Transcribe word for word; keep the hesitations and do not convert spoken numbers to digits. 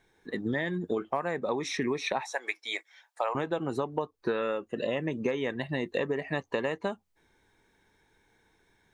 الإدمان والحوار هيبقى وِش لوِش أحسن بكتير، فلو نقدر نضبّط في الأيام الجاية إن إحنا نتقابل إحنا التلاتة